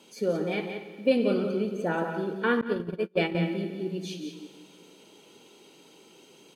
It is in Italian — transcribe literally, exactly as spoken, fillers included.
vengono utilizzati anche ingredienti tipici.